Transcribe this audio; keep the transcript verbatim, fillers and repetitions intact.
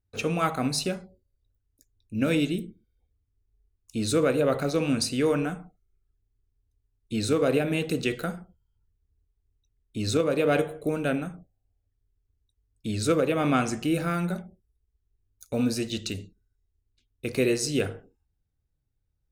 ky'omwaka musya, noiri, izooba ry'abakazi omu nsi yoona, izooba ry'ametegyeka, izooba ry'abarikukundana, izooba ry'amamanzi g'ihanga, omuzigiti, ekereziya,